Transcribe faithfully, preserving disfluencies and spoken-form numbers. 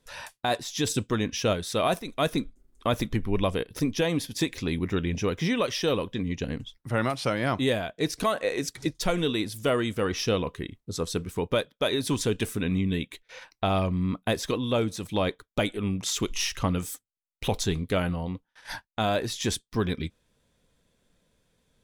Uh, it's just a brilliant show. So I think I think I think people would love it. I think James particularly would really enjoy it because you liked Sherlock, didn't you, James? Very much so, yeah. Yeah, it's kind of, it's it, tonally it's very very Sherlocky, as I've said before, but but it's also different and unique. Um, it's got loads of like bait and switch kind of plotting going on. Uh, it's just brilliantly